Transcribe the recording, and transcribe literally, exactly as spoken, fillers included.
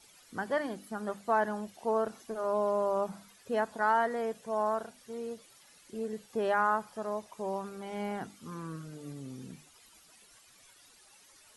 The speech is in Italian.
Magari iniziando a fare un corso teatrale porti il teatro come, mm,